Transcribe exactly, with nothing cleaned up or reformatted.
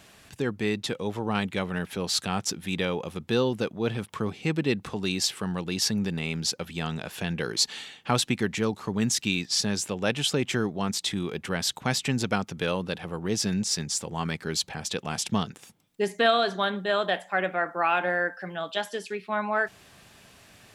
their bid to override Governor Phil Scott's veto of a bill that would have prohibited police from releasing the names of young offenders. House Speaker Jill Krowinski says the legislature wants to address questions about the bill that have arisen since the lawmakers passed it last month. This bill is one bill that's part of our broader criminal justice reform work.